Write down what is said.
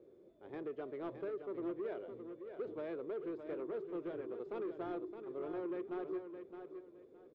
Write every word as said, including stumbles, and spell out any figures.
A handy jumping off stage for the Riviera. This way, the motorists get a restful journey to the sunny south, and there are no late nights.